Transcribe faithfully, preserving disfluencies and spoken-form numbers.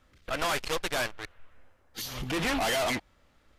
Oh no, I killed the guy in three. Did you? I got him.